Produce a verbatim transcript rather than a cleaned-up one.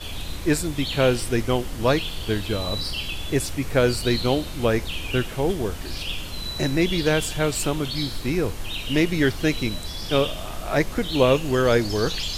isn't because they don't like their jobs, it's because they don't like their co-workers. And maybe that's how some of you feel. Maybe you're thinking, oh, I could love where I work,